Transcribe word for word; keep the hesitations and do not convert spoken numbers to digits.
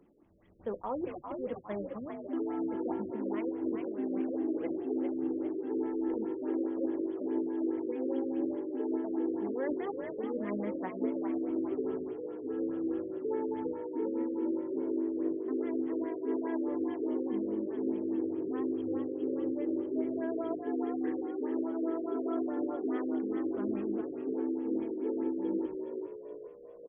So all you have to do to play along is to